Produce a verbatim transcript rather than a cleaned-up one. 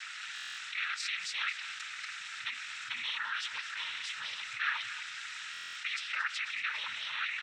It seems like the motor is what goes wrong now. It's starting to go online.